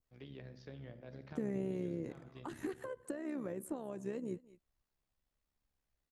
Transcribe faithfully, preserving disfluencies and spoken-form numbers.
能力也很深远，但是看不就是对，看不见你。对，没错，我觉得你